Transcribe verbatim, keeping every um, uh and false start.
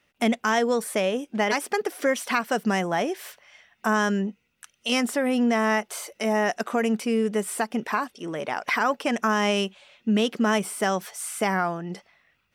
And I will say that I spent the first half of my life um, answering that uh, according to the second path you laid out. How can I make myself sound